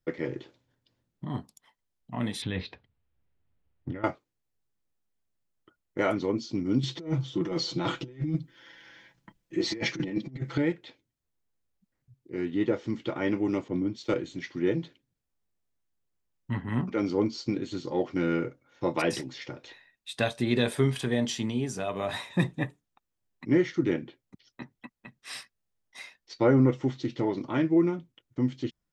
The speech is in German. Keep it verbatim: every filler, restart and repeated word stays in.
verkehrt. Hm. Auch nicht schlecht. Ja. Ja, ansonsten Münster, so das Nachtleben, ist sehr studentengeprägt. Äh, jeder fünfte Einwohner von Münster ist ein Student. Mhm. Und ansonsten ist es auch eine Verwaltungsstadt. Ich dachte, jeder Fünfte wäre ein Chinese, aber Nee, Student. zweihundertfünfzigtausend Einwohner, fünfzig